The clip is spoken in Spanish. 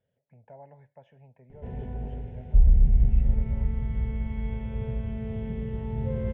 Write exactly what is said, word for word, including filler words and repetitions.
Pintaba los espacios interiores.